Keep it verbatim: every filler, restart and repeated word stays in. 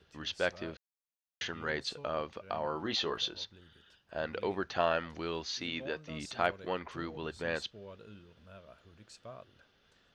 respective rates of our resources. And over time we'll see that the Type one crew will advance